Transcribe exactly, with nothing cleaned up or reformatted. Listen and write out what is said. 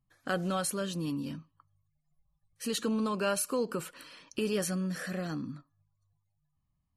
Одно осложнение. Слишком много осколков и резанных ран.